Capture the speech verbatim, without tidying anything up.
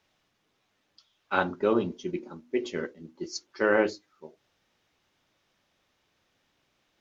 I'm going to become bitter and distrustful.